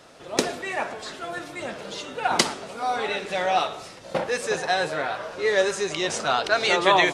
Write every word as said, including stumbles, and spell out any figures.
אתה לא מבין, אתה פשוט לא מבין, אתה משוגע. Sorry to interrupt. This is Ezra. Here, this is Yitzchak. Let me introduce